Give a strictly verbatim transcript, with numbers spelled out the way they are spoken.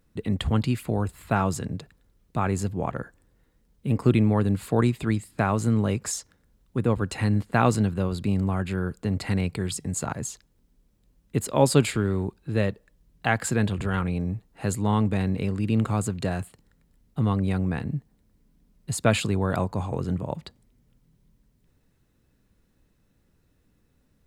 twenty-four thousand bodies of water, including more than forty-three thousand lakes, with over ten thousand of those being larger than ten acres in size. It's also true that accidental drowning has long been a leading cause of death among young men, especially where alcohol is involved.